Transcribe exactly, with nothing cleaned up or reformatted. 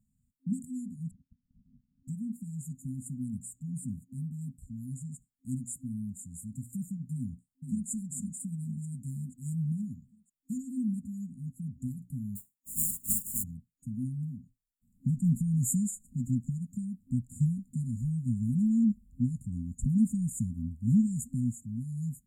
Every fantasy creates around exclusive N B A prizes and experiences like official gear, courtside seats to an N B A game, and more. Head over to Nicolay Archer dot com to learn more. Looking for an assist with your credit card but can't get a hold of anyone? Luckily, twenty-four seven U S-based live